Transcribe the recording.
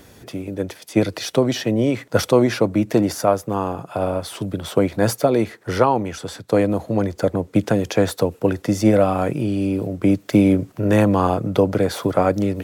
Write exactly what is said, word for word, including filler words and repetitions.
identificirati što više njih, da što više obitelji sazna uh, sudbinu svojih nestalih. Žao mi je što se to jedno humanitarno pitanje često politizira i u biti nema dobre suradnje